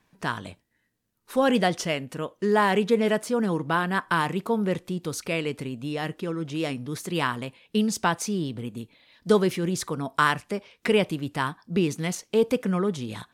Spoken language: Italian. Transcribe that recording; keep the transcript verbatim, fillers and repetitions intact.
tale. Fuori dal centro, la rigenerazione urbana ha riconvertito scheletri di archeologia industriale in spazi ibridi, dove fioriscono arte, creatività, business e tecnologia.